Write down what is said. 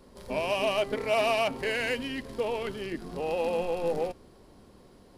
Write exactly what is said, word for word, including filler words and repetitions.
По тропе никто не ходит.